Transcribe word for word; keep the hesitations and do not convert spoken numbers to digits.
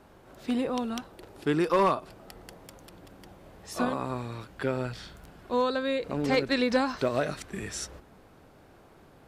Fill it all up. Fill it up? So, oh, God. All of it. I'm Take the lid off. Die off this.